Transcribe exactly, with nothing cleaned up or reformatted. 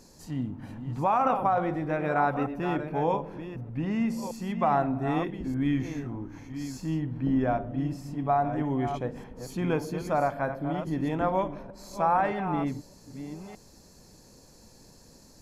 سی دواړه خواوې دي دغې رابطې په بي سي باندې ویشو سی بي یا بي سي باندې وویشئ سی له سی سره ختمیږي دې نه به ساین